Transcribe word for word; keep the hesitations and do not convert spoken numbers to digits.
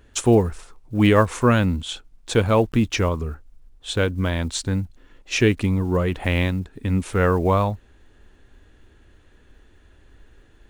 Fourth, we are friends to help each other, said Manston, shaking a right hand in farewell.